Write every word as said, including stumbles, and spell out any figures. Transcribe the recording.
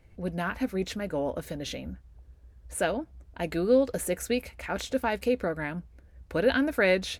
would not have reached my goal of finishing. So I Googled a six-week Couch to five K program, put it on the fridge,